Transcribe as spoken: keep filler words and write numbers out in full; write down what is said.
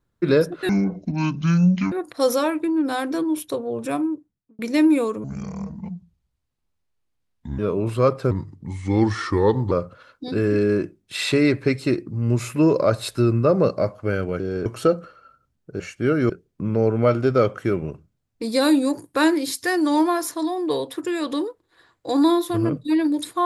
Öyle. Dediğin gibi Pazar günü nereden usta bulacağım bilemiyorum. yani. Ya o zaten Zor şu anda. Hı hı. Ee, şeyi peki musluğu açtığında mı akmaya başlıyor? Yoksa başlıyor yok normalde de akıyor mu? Ya yok, ben işte normal salonda oturuyordum. Ondan sonra Hı-hı. böyle mutfağa